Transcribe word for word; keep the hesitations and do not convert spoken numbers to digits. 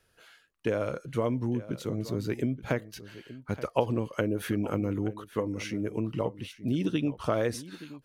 Der Drumbrute bzw. Impact hatte auch noch eine für eine Analog-Drummaschine unglaublich niedrigen Preis